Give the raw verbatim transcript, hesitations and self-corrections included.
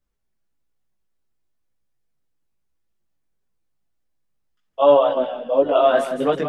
اه انا بقول اه اصل دلوقتي